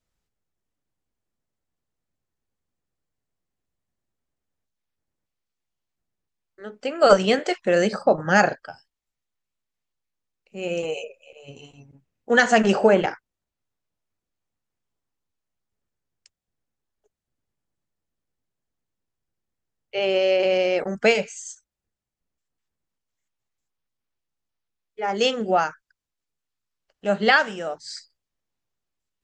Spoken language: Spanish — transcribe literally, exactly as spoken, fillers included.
No tengo dientes, pero dejo marca. Eh, una sanguijuela. Eh, un pez. La lengua. Los labios.